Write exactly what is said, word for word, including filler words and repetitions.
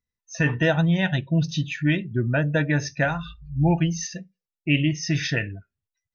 Cette dernière est constituée de Madagascar, Maurice et les Seychelles.